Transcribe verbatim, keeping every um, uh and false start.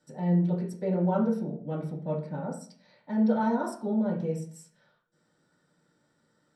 And look, it's been a wonderful, wonderful podcast. And I ask all my guests